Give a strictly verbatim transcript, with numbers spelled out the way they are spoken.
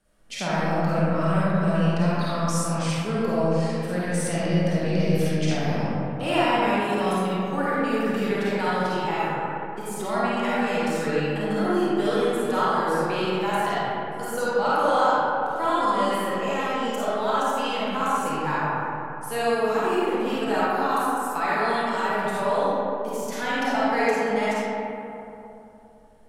Try out go to monarch money dot com slash frugal for an extended thirty-day free trial. A I might be the most important new computer technology ever. It's storming every industry, and literally billions of dollars are being invested. So buckle up. The problem is that A I needs a lot of speed and processing power. So how do you compete without costs spiraling out of control? It's time to upgrade to the next